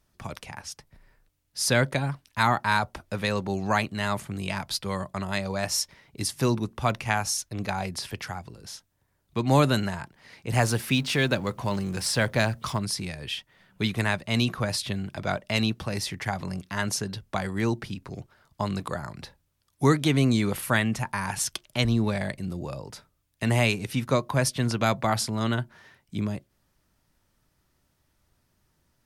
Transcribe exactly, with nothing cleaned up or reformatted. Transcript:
podcast. Circa, our app, available right now from the App Store on iOS, is filled with podcasts and guides for travelers. But more than that, it has a feature that we're calling the Circa Concierge, where you can have any question about any place you're traveling answered by real people on the ground. We're giving you a friend to ask anywhere in the world. And hey, if you've got questions about Barcelona, you might